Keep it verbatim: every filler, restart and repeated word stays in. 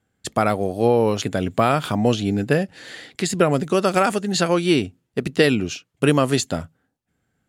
παραγωγός κτλ. Χαμός γίνεται. Και στην πραγματικότητα γράφω την εισαγωγή. Επιτέλους. Πρίμα βίστα.